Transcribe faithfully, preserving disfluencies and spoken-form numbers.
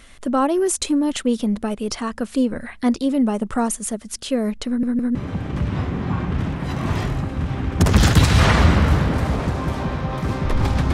The body was too much weakened by the attack of fever and even by the process of its cure to remember.